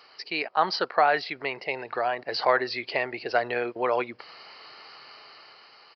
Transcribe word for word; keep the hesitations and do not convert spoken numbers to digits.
Ski, I'm surprised you've maintained the grind as hard as you can because I know what all you...